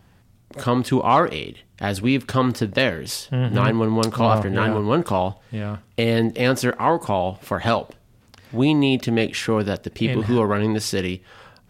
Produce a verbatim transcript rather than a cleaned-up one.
come to our aid as we've come to theirs. Mm-hmm. nine one one call oh, after nine one one yeah. call yeah. and answer our call for help. We need to make sure that the people and, who are running the city